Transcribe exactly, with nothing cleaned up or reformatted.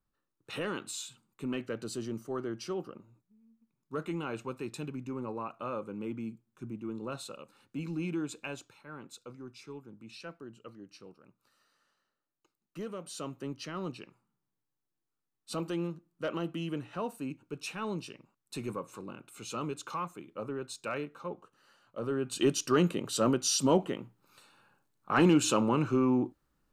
Parents can make that decision for their children. Recognize what they tend to be doing a lot of and maybe could be doing less of. Be leaders as parents of your children. Be shepherds of your children. Give up something challenging. Something that might be even healthy but challenging to give up for Lent. For some, it's coffee. Other, it's Diet Coke. Other, it's, it's drinking. Some, it's smoking. I knew someone who